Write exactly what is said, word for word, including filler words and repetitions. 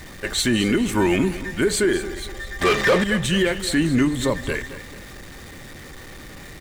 X C Newsroom, this is the W G X C News Update.